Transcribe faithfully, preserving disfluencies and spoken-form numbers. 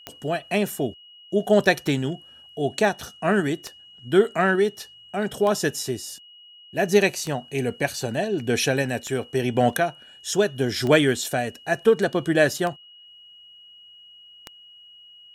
point info ou contactez-nous au quatre un huit, deux un huit, un trois sept six. La direction et le personnel de Chalet Nature Péribonka souhaitent de joyeuses fêtes à toute la population